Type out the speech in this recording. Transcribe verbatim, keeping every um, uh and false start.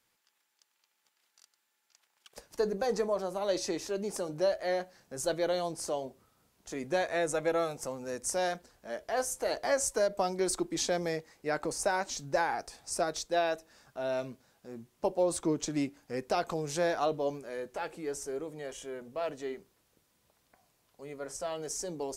Wtedy będzie można znaleźć średnicę D E zawierającą, czyli D E zawierającą C. S T, S T po angielsku piszemy jako such that, such that. Um, po polsku, czyli taką, że, albo taki jest również bardziej uniwersalny symbol